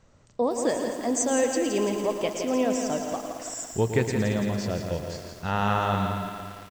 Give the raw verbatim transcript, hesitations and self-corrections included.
Awesome. And so to begin with, what gets you on your soapbox? What gets me on my soapbox? Um,